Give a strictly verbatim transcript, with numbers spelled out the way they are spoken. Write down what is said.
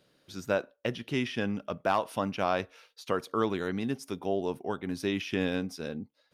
is that education about fungi starts earlier. I mean, it's the goal of organizations and